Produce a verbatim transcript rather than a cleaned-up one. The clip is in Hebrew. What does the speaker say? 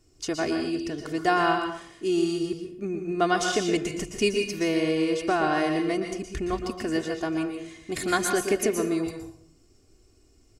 תשובה היא יותר כבדה, היא ממש מדיטטיבית ויש בה אלמנט היפנוטי כזה שאתה נכנס לקצב המיוחד.